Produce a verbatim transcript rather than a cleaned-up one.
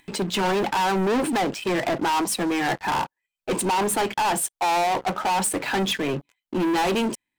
to join our movement here at Moms for America. It's moms like us all across the country uniting